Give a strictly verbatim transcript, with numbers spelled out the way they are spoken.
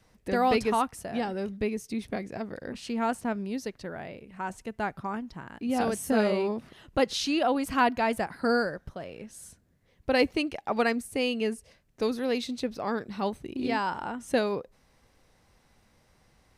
the they're biggest, all toxic. Yeah, the biggest douchebags ever. She has to have music to write, has to get that content. Yeah, so it's so like, but she always had guys at her place. But I think what I'm saying is those relationships aren't healthy. Yeah. So